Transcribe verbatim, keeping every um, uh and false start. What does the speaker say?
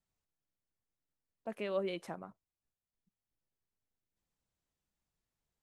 Para que vos veáis, chama.